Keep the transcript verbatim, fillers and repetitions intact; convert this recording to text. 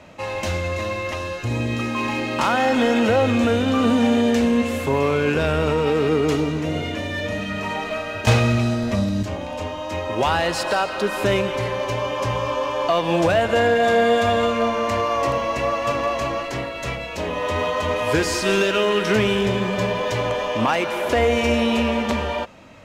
I'm in the mood for love. Why stop to think of weather? This little dream might fade